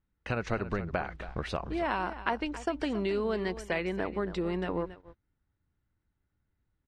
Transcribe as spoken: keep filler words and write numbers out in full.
kind of try to bring back or something. Yeah, I think something new and exciting that we're doing that we're